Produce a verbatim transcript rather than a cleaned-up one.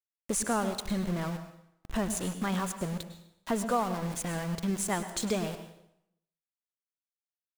The Scarlet Pimpernel, Percy, my husband, has gone on this errand himself today.